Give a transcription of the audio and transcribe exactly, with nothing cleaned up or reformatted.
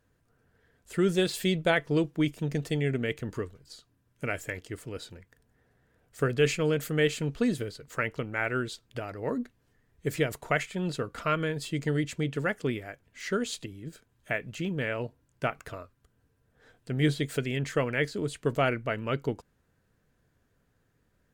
Through this feedback loop, we can continue to make improvements, and I thank you for listening. For additional information, please visit franklin matters dot org. If you have questions or comments, you can reach me directly at suresteve at gmail dot com. The music for the intro and exit was provided by Michael